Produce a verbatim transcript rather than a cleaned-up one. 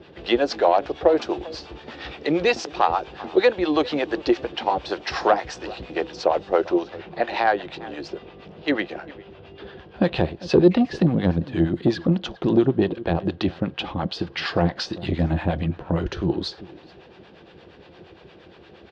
Beginner's Guide for Pro Tools. In this part, we're going to be looking at the different types of tracks that you can get inside Pro Tools and how you can use them. Here we go. Okay, so the next thing we're going to do is we're going to talk a little bit about the different types of tracks that you're going to have in Pro Tools.